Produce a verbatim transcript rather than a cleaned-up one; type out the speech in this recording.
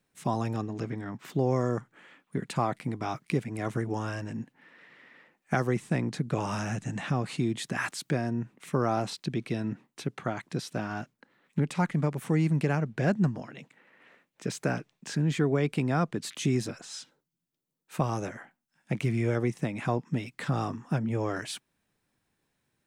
falling on the living room floor. We were talking about giving everyone and everything to God and how huge that's been for us to begin to practice that. We were talking about before you even get out of bed in the morning, just that as soon as you're waking up, it's Jesus. Father, I give you everything. Help me. Come. I'm yours.